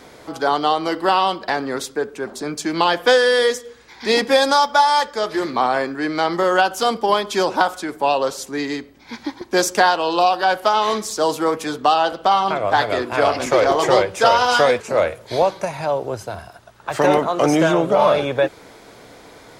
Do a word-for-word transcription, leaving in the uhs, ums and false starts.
Down on the ground and your spit drips into my face. Deep in the back of your mind, remember at some point you'll have to fall asleep. This catalog I found sells roaches by the pound. Hang on, package hang on, hang on. Troy, Troy, Troy, Troy, Troy. What the hell was that? I From don't understand why guy. you bet.